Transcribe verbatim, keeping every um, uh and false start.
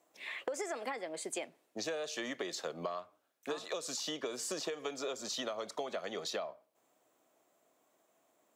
老师怎么看整个事件？你现在在学于北辰吗？那二十七个四千分之二十七，然后跟我讲很有效。